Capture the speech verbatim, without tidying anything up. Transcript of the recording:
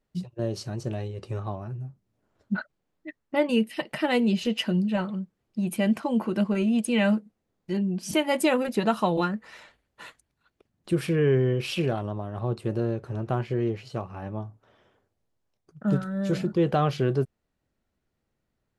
现在想起来也挺好玩的。那你看，看来你是成长了，以前痛苦的回忆竟然，嗯，现在竟然会觉得好玩。就是释然了嘛，然后觉得可能当时也是小孩嘛，对，就是嗯，对当时的